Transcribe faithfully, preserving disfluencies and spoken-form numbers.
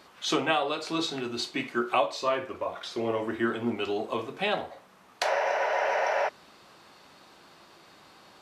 So now let's listen to the speaker outside the box, the one over here in the middle of the panel.